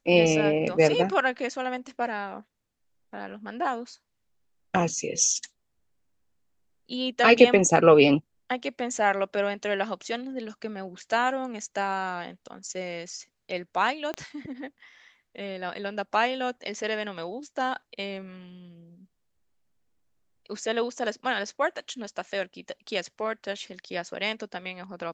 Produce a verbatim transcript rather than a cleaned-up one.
eh, Exacto. Sí, ¿verdad? porque solamente es para, para los mandados. Así es. Y Hay que también pensarlo bien. hay que pensarlo, pero entre las opciones de los que me gustaron está entonces el Pilot, el, el Honda Pilot, el C R V no me gusta. em, ¿Usted le gusta el, bueno, el Sportage? No está feo, el Kia, Kia Sportage, el Kia Sorento también es otra